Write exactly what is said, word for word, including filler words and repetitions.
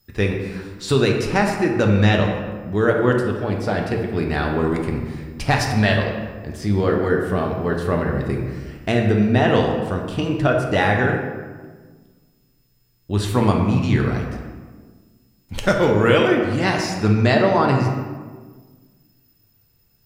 thing. So they tested the metal. We're, we're to the point scientifically now where we can test metal and see where, where, it from, where it's from and everything. And the metal from King Tut's dagger was from a meteorite. Oh, really? Yes, the metal on his